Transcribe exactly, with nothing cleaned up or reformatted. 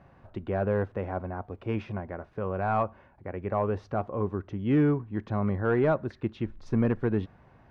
together. If they have an application, I got to fill it out. I got to get all this stuff over to you. You're telling me, hurry up, let's get you submitted for this.